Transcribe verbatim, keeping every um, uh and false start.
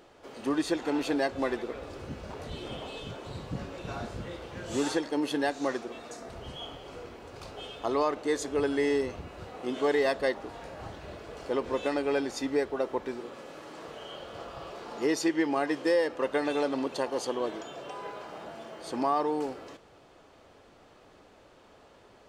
judicial commission ಯಾಕೆ ಮಾಡಿದ್ರು judicial commission ಯಾಕೆ ಮಾಡಿದ್ರು ಹಲವಾರು ಕೇಸುಗಳಲ್ಲಿ ಇಂಕ್ವೈರಿ ಯಾಕಾಯಿತು ಕೆಲವು ಪ್ರಕರಣಗಳಲ್ಲಿ ಸಿ ಬಿ ಐ ಕೂಡ ಕೊಟ್ಟಿದ್ರು ಎ ಸಿ ಬಿ ಮಾಡಿದ್ದೇ ಪ್ರಕರಣಗಳನ್ನು ಮುಚ್ಚಾಕೋ ಸಲುವಾಗಿ ಸುಮಾರು